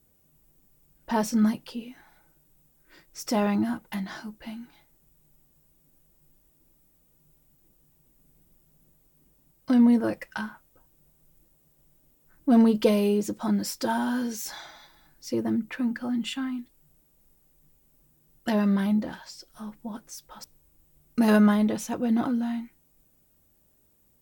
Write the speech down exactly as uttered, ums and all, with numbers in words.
A person like you, staring up and hoping. When we look up, when we gaze upon the stars, see them twinkle and shine, they remind us of what's possible. They remind us that we're not alone.